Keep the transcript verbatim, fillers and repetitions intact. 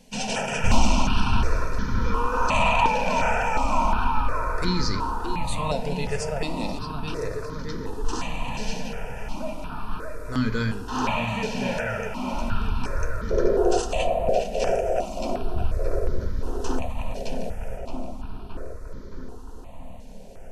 Easy. No, don't.